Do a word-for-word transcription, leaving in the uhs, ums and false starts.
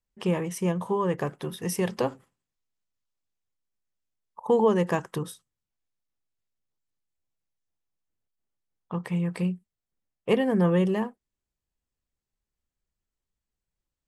que hacían jugo de cactus, ¿es cierto? Jugo de cactus. Ok, ok. Era una novela.